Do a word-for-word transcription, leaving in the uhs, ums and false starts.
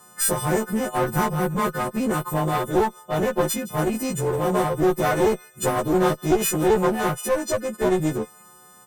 સહાયકને અડધા ભાગમાં કાપી નાખવામાં આવ્યો અને પછી ફરીથી જોડવામાં આવ્યો ત્યારે જાદુના તે શોએ મને આશ્ચર્યચકિત કરી દીધો.